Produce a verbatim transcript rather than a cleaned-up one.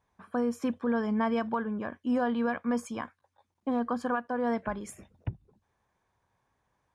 Fue discípulo de Nadia Boulanger y Olivier Messiaen en el Conservatorio de París.